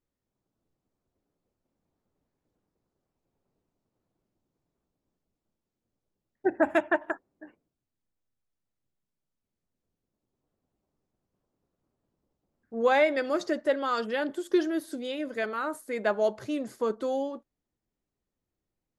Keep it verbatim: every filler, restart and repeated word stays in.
Ouais, mais moi, j'étais tellement jeune. Tout ce que je me souviens vraiment, c'est d'avoir pris une photo